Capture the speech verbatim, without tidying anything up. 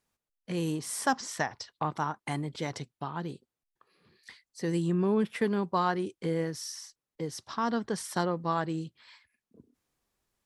a subset of our energetic body. So the emotional body is, is part of the subtle body,